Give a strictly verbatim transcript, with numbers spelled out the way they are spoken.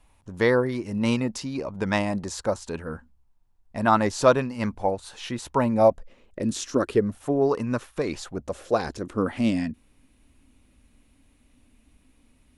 The very inanity of the man disgusted her, and on a sudden impulse she sprang up and struck him full in the face with the flat of her hand.